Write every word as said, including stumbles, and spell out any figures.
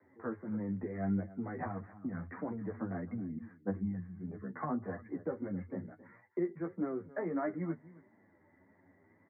person named Dan that might have, you know, twenty different I Ds that he uses in different contexts. It doesn't understand that. It just knows, hey, an I D was